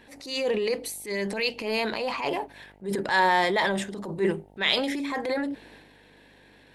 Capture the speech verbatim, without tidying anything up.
تفكير، لبس، طريقة كلام، اي حاجة بتبقى لا انا مش متقبله، مع ان في لحد ليميت